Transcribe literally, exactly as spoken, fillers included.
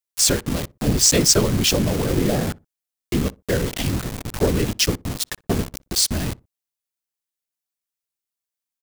Certainly, only say so and we shall know where we are. He looked very angry, and poor Lady Chilton was covered with dismay.